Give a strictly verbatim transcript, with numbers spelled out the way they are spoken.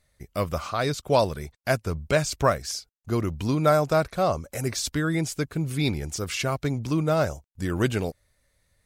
of the highest quality at the best price. Go to Blue Nile dot com and experience the convenience of shopping Blue Nile, the original